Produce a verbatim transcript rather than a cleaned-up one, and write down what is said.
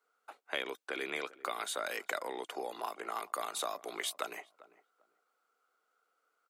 Heilutteli nilkkaansa eikä ollut huomaavinaankaan saapumistani.